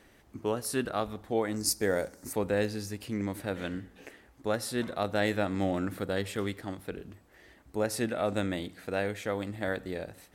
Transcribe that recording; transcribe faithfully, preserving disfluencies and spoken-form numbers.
Blessed are the poor in spirit, for theirs is the kingdom of heaven. Blessed are they that mourn, for they shall be comforted. Blessed are the meek, for they shall inherit the earth.